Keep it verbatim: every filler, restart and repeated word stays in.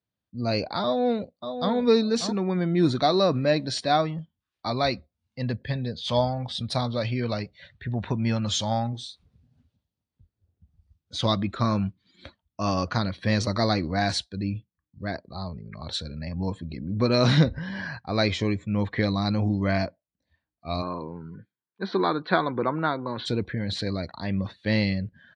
Like I don't, I don't, I don't really listen don't. to women music. I love Meg Thee Stallion. I like independent songs. Sometimes I hear like people put me on the songs, so I become uh kind of fans. Like I like Raspity. Rap. I don't even know how to say the name. Lord forgive me. But uh, I like Shorty from North Carolina who rap. Um, there's a lot of talent, but I'm not gonna sit up here and say like I'm a fan